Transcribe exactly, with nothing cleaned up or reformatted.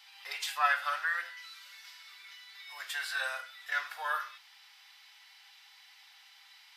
H five hundred, which is an import.